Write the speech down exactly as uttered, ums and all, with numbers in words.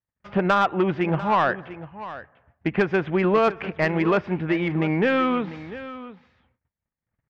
to not losing heart. Because as we look and we listen to the evening news,